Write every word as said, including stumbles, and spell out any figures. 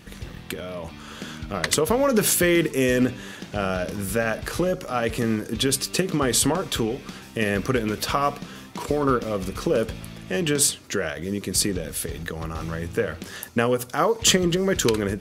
There we go. All right, so if I wanted to fade in uh, that clip, I can just take my Smart Tool and put it in the top corner of the clip and just drag, and you can see that fade going on right there. Now without changing my tool, I'm going to hit